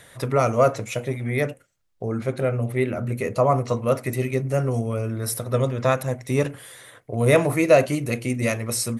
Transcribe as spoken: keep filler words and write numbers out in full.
تبلع الوقت بشكل كبير. والفكرة انه في الابليك طبعا التطبيقات كتير جدا والاستخدامات بتاعتها كتير، وهي مفيدة اكيد اكيد يعني. بس